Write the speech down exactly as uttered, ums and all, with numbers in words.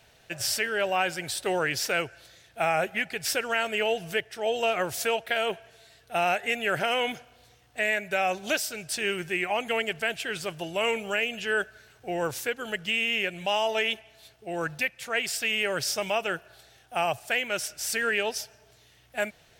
serializing stories. So uh, you could sit around the old Victrola or Philco uh, in your home and uh, listen to the ongoing adventures of the Lone Ranger or Fibber McGee and Molly or Dick Tracy or some other uh, famous serials. And